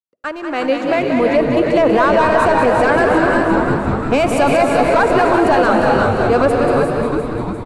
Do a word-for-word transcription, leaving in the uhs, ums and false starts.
आणि मॅनेजमेंट म्हजे कितले रागार आसा ते जाणा हे सगळे फकत लागून जाला व्यवस्थित